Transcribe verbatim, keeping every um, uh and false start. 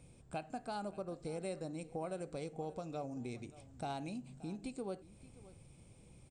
కట్న కానుకలు తేలేదని కోడలిపై కోపంగా ఉండేది. కానీ ఇంటికి వచ్చి